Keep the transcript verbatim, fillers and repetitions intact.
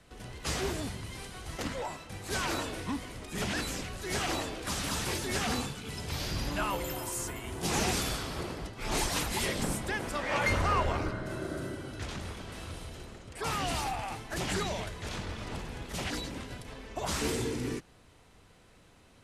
Now you'll see the extent of my power! Enjoy!